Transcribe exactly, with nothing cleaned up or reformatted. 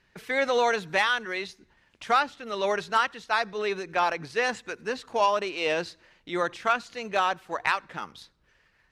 Fear of the Lord has boundaries. Trust in the Lord is not just I believe that God exists, but this quality is you are trusting God for outcomes.